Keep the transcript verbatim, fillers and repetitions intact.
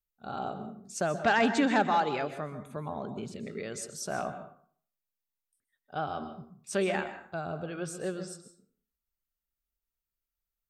Um, so, but I do have audio from, from all of these interviews. So, um, so yeah, uh, but it was, it was,